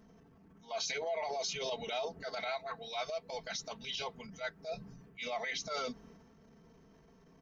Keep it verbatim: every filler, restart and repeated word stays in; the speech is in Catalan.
La seua relació laboral quedarà regulada pel que establix el contracte i la resta de